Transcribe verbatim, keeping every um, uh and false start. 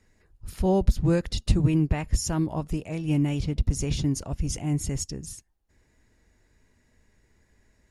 Forbes worked to win back some of the alienated possessions of his ancestors.